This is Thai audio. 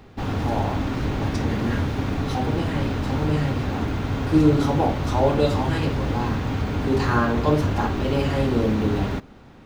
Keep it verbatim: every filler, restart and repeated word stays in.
พอหลังจากนั้นนะเขาก็ไม่ให้เขาก็ไม่ให้ครับคือเขาบอกเขาโดยเขาให้เหตุผลว่าคือทางต้นสังกัดไม่ได้ให้เงินเดือน